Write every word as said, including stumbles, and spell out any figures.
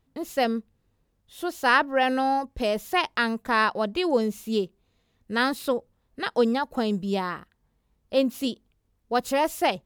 nsɛm so saa berɛ no pɛɛ sɛ anka ɔde wɔn sie, nanso na ɔnya kwan biara. Enti, wɔkyerɛ sɛ